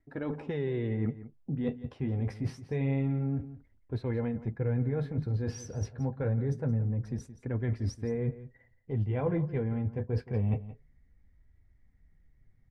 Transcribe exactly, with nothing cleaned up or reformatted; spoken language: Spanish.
Creo que bien, que bien existen, pues obviamente creo en Dios, entonces así como creo en Dios también existe, creo que existe el diablo y que obviamente pues cree